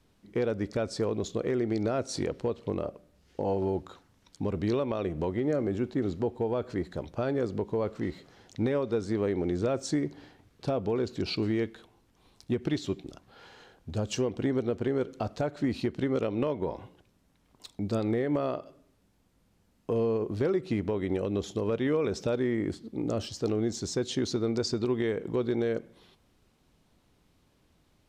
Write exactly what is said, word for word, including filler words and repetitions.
eradikacija, odnosno eliminacija potpuna ovog morbila, malih boginja. Međutim, zbog ovakvih kampanja, zbog ovakvih neodaziva imunizaciji, ta bolest još uvijek je prisutna. Daću vam primjer, na primjer, a takvih je primjera mnogo, da nema velikih boginja, odnosno variole. Stariji naši stanovnici se sećaju sedamdeset druge godine